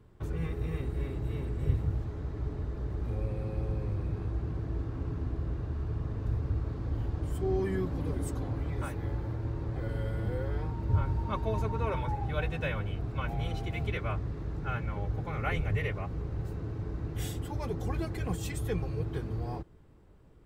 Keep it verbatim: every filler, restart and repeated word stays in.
うんうんうんうんうん。そういうことですか。いいですね。はい、へえ。まあ高速道路も言われてたように、まあ認識できれば、あのここのラインが出れば。そうかとこれだけのシステムを持ってるのは。